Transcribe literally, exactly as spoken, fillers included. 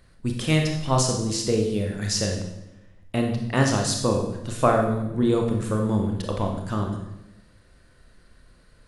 "We can't possibly stay here," I said, and as I spoke, the fire reopened for a moment upon the common.